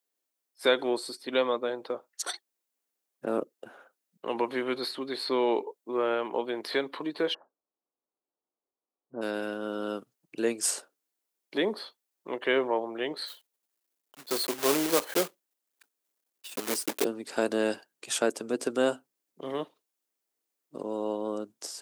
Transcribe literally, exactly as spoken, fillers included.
sehr großes Dilemma dahinter. Ja. Aber wie würdest du dich so ähm, orientieren politisch? Äh, links. Links? Okay, warum links? Ist das so Gründe dafür? Ich finde, es gibt irgendwie keine gescheite Mitte mehr. Mhm. Und